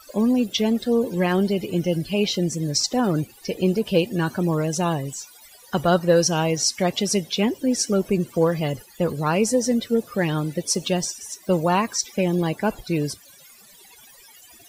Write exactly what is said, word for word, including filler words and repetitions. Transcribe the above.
only gentle, rounded indentations in the stone to indicate Nakamura's eyes. Above those eyes stretches a gently sloping forehead that rises into a crown that suggests the waxed fan-like updos.